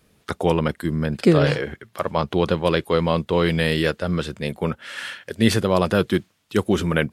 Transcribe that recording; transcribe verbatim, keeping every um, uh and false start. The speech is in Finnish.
kolmekymmentä Kyllä. tai varmaan tuotevalikoima on toinen ja tämmöiset, niin kuin, että niissä tavallaan täytyy joku semmoinen